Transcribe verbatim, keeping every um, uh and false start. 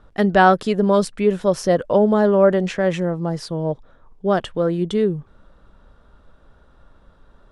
And Balki the most beautiful said, O my lord and treasure of my soul, what will you do?